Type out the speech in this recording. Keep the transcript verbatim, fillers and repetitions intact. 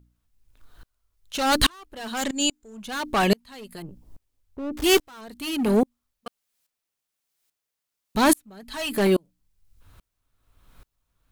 ચોથા પ્રહરની પૂજા પણ થઈ ગઈ. તેથી પાર્થીનું ભસ્મ થઈ ગયું.